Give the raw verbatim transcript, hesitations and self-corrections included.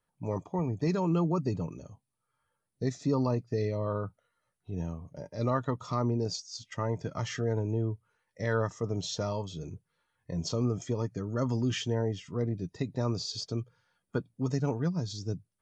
More importantly, they don't know what they don't know. They feel like they are, you know, anarcho-communists trying to usher in a new era for themselves, and and some of them feel like they're revolutionaries ready to take down the system. But what they don't realize is that